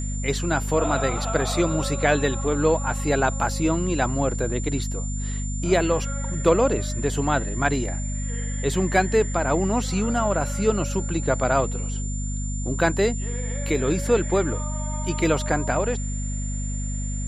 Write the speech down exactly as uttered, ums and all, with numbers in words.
Es una forma de expresión musical del pueblo hacia la pasión y la muerte de Cristo y a los dolores de su madre, María. Es un cante para unos y una oración o súplica para otros. Un cante que lo hizo el pueblo y que los cantaores